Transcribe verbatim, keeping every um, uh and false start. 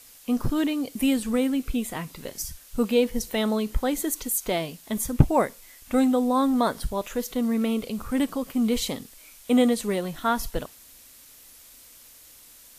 including the Israeli peace activist who gave his family places to stay and support during the long months while Tristan remained in critical condition in an Israeli hospital.